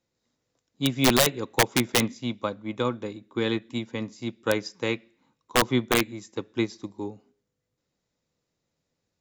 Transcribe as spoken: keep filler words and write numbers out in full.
If you like your coffee fancy but without the equality fancy price tag, Coffee Break is the place to go.